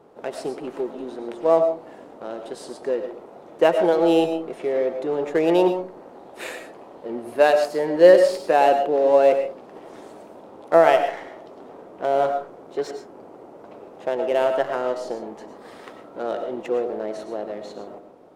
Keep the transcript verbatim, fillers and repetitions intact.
I've seen people use them as well, uh, just as good. Definitely, if you're doing training, invest in this bad boy. All right, uh, just trying to get out of the house and uh, enjoy the nice weather, so.